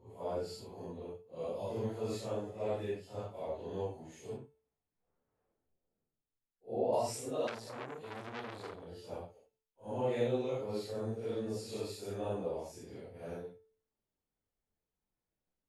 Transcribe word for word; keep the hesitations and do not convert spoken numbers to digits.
ifadesi okundu. Atomik Alışkanlıklar diye bir kitap vardı, onu okumuştum. O aslında alışkanlık edinmek üzerine bir kitap. Ama genel olarak alışkanlıkların nasıl çalıştığından da bahsediyor. Yani